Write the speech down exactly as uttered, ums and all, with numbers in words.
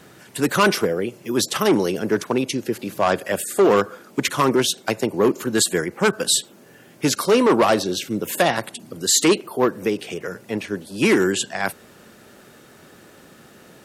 To the contrary, it was timely under twenty-two fifty-five F four, which Congress, I think, wrote for this very purpose. His claim arises from the fact of the state court vacatur entered years after